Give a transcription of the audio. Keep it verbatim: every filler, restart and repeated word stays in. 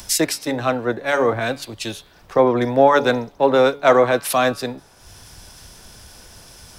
sixteen hundred arrowheads, which is probably more than all the arrowhead finds in